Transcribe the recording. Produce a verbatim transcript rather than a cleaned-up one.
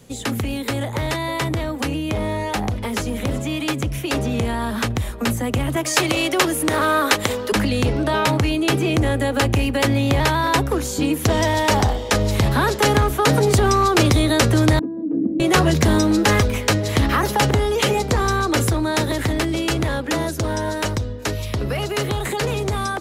شوفي غير انا وياك اجي غير ديري يدك في يديا ونسى كاع داكشي اللي دوزنا دوك اللي ضاعوا بين يدينا دابا كيبان ليا كلشي فات غنطيرو فوق نجومي غير غدونا بينا ويلكم باك عارفه بلي حياتنا مرسومه غير خلينا بلا زوان بيبي غير خلينا